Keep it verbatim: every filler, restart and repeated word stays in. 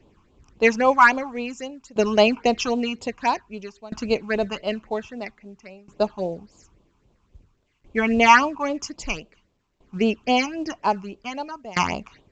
There's no rhyme or reason to the length that you'll need to cut. You just want to get rid of the end portion that contains the holes. You're now going to take the end of the enema bag